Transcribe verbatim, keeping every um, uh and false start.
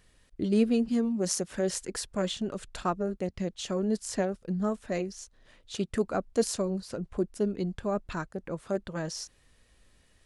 Leaving him with the first expression of trouble that had shown itself in her face, she took up the songs and put them into a pocket of her dress.